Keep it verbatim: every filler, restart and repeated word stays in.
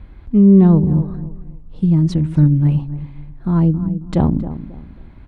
"No," he answered firmly. "I don't."